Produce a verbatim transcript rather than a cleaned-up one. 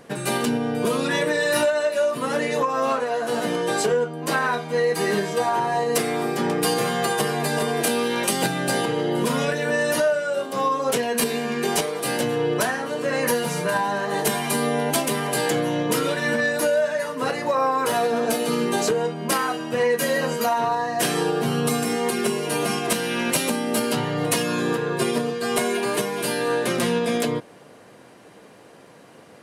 Moody river, your muddy water took my baby's life. Moody river, more deadly than the latest night. Moody river, your muddy water took my baby's life.